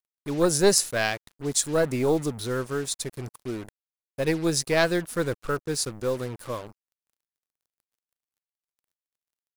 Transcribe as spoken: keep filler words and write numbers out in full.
It was this fact which led the old observers to conclude that it was gathered for the purpose of building comb.